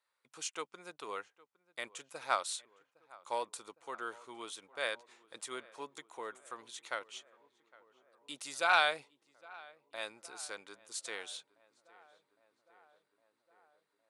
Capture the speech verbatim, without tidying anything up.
He pushed open the door, entered the house, called to the porter who was in bed and who had pulled the cord from his couch. "It is I," and ascended the stairs.